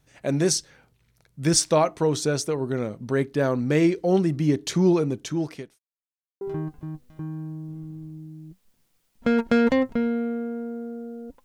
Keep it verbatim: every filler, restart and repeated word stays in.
And this this thought process that we're going to break down may only be a tool in the toolkit.